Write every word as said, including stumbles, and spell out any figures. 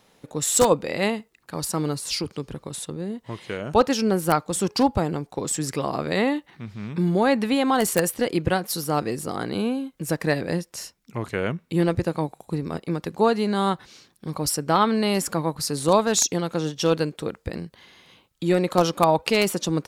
preko sobe, kao samo nas šutnu preko sobe, okay. Potežu nas za kosu, čupaju nam kosu iz glave. Mm-hmm. Moje dvije male sestre i brat su zavezani za krevet. Okay. I ona pita kako ima, imate godina, kao sedamnaest, kao kako se zoveš, i ona kaže Jordan Turpin. I oni kažu kao, ok, sad ćemo